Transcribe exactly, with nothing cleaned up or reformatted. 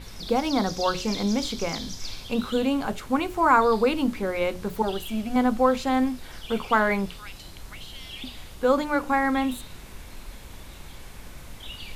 getting an abortion in Michigan, including a twenty-four hour waiting period before receiving an abortion, requiring building requirements,